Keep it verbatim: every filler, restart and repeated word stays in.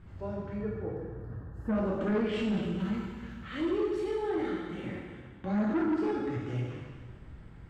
Fun, beautiful celebration of life. How you doing out there? Barbara, you have a good day.